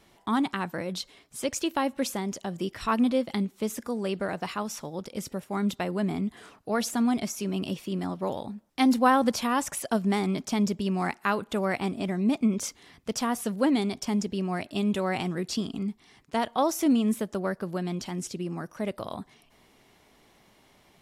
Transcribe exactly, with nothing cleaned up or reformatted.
On average, sixty-five percent of the cognitive and physical labor of a household is performed by women or someone assuming a female role. And while the tasks of men tend to be more outdoor and intermittent, the tasks of women tend to be more indoor and routine. That also means that the work of women tends to be more critical.